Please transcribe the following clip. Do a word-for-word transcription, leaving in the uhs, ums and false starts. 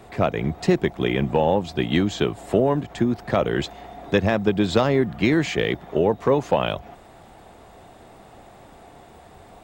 Cutting typically involves the use of formed tooth cutters that have the desired gear shape or profile.